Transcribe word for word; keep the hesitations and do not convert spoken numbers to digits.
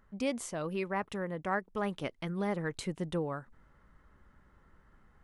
did so, he wrapped her in a dark blanket and led her to the door.